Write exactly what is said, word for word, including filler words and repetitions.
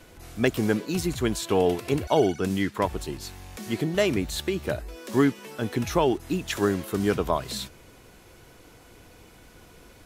making them easy to install in old and new properties. You can name each speaker, group and control each room from your device.